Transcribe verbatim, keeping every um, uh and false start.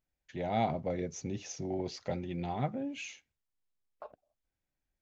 Ja, aber jetzt nicht so skandinavisch.